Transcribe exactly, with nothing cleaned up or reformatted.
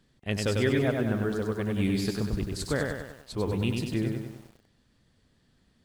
And so here we have the numbers that we're going to use to complete the square. So what we need to do